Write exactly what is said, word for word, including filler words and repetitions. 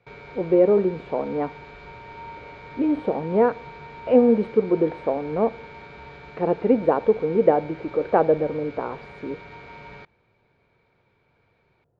ovvero l'insonnia. L'insonnia è un disturbo del sonno caratterizzato quindi da difficoltà ad addormentarsi.